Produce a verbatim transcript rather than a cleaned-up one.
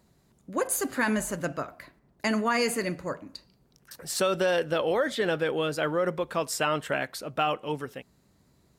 What's the premise of the book, and why is it important? So the, the origin of it was I wrote a book called Soundtracks about overthinking.